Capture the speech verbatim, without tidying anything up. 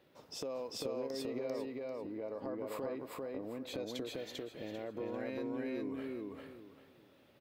So, so, so there, so you, there go. you go. We got our Harbor Freight, our Winchester, Winchester, and our brand, brand new